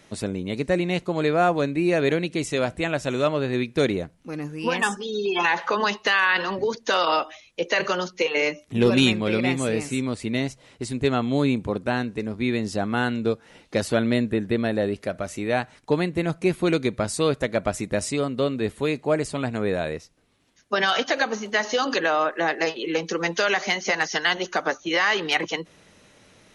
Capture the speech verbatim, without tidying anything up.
En línea. ¿Qué tal, Inés? ¿Cómo le va? Buen día. Verónica y Sebastián, la saludamos desde Victoria. Buenos días. Buenos días, ¿cómo están? Un gusto estar con ustedes. Lo Igualmente, mismo, lo gracias. mismo decimos, Inés. Es un tema muy importante, nos viven llamando casualmente el tema de la discapacidad. Coméntenos qué fue lo que pasó, esta capacitación, dónde fue, cuáles son las novedades. Bueno, esta capacitación que lo, la, la, la instrumentó la Agencia Nacional de Discapacidad y mi Argentina